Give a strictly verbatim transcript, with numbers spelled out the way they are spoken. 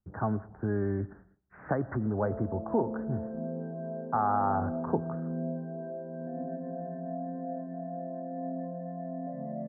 it comes to shaping the way people cook are cooks.